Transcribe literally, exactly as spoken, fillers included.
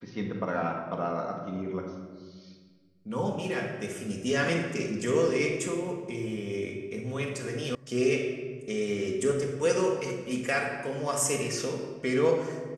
suficiente para, para adquirirlas. No, mira, definitivamente. Yo, de hecho, eh, es muy entretenido que eh, yo te puedo explicar cómo hacer eso, pero